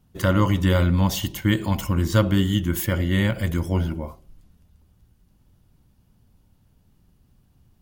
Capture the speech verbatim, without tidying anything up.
est alors idéalement situé entre les abbayes de Ferrières et de Rozoy.